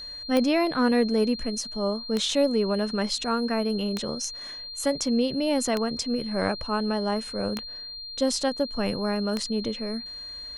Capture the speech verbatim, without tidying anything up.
My dear and honored Lady Principal was surely one of my strong guiding angels, sent to meet me as I went to meet her upon my life road, just at the point where I most needed her.